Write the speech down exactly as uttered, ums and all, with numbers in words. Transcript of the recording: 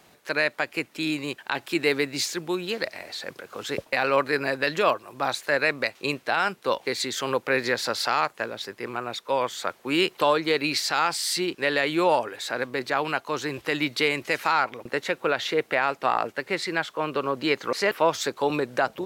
tre pacchettini a chi deve distribuire, è sempre così, è all'ordine del giorno. Basterebbe intanto che si sono presi a sassate la settimana scorsa qui, togliere i sassi nelle aiuole, sarebbe già una cosa intelligente farlo. C'è quella siepe alto alta che si nascondono dietro, se fosse come da tutti